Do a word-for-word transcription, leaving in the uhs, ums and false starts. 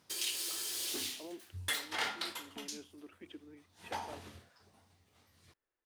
Tamam. Biliyorsundur. Kaçırdığını şey yapardım.